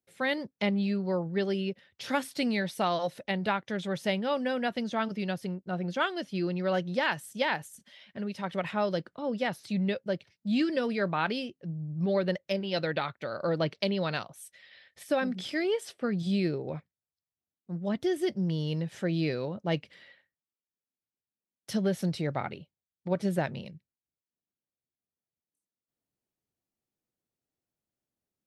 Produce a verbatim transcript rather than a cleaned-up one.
different and you were really trusting yourself and doctors were saying, oh, no, nothing's wrong with you. Nothing, nothing's wrong with you. And you were like, yes, yes. And we talked about how like, oh, yes, you know, like, you know your body more than any other doctor or like anyone else. So I'm mm-hmm. curious for you, what does it mean for you, like, to listen to your body? What does that mean?